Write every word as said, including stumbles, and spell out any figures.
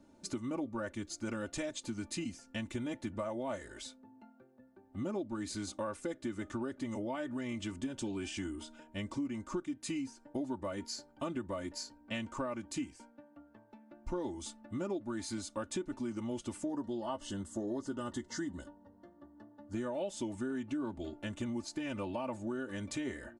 of metal brackets that are attached to the teeth and connected by wires. Metal braces are effective at correcting a wide range of dental issues, including crooked teeth, overbites, underbites, and crowded teeth. Pros: metal braces are typically the most affordable option for orthodontic treatment. They are also very durable and can withstand a lot of wear and tear.